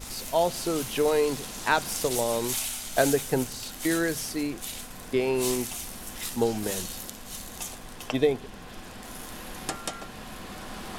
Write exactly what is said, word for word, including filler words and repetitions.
also joined Absalom, and the conspiracy gained momentum. You think